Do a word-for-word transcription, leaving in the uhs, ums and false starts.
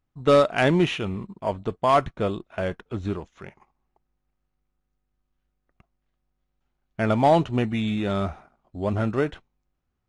the emission of the particle at zero frame. And amount may be uh, one hundred,